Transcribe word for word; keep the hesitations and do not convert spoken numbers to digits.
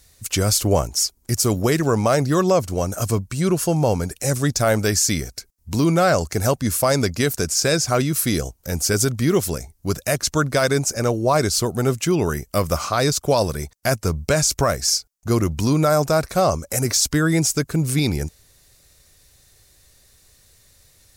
Just once. It's a way to remind your loved one of a beautiful moment every time they see it. Blue Nile can help you find the gift that says how you feel and says it beautifully, with expert guidance and a wide assortment of jewelry of the highest quality at the best price. Go to Blue Nile dot com and experience the convenience.